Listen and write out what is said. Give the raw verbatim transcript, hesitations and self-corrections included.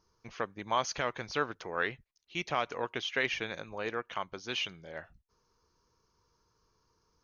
From the Moscow Conservatory, he taught orchestration and later composition there.